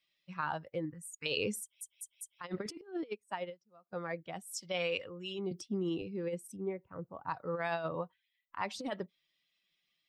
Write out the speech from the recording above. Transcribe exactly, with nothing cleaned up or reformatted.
have in this space. I'm particularly excited to welcome our guest today, Lee Nutini, who is Senior Counsel at Rowe. I actually had the